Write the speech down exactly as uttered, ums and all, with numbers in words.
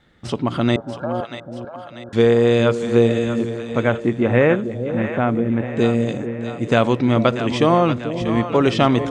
לעשות מחנה, ואז פגשתי את יהל, הייתה באמת התאהבות ממבט ראשון, ומפה לשם